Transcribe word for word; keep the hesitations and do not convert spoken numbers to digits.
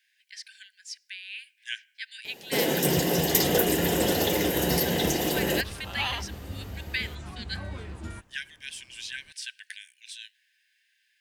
Jeg skal holde mig tilbage. Ja. Jeg må ikke lade... Så tror jeg, det er ret fedt, at jeg ligesom åbner ballet for dig. Jeg ville bare synes, hvis jeg var til begravelse.